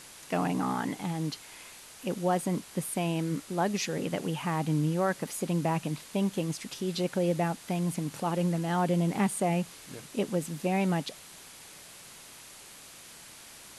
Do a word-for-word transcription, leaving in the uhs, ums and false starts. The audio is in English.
going on, and it wasn't the same luxury that we had in New York of sitting back and thinking strategically about things and plotting them out in an essay. Yeah. It was very much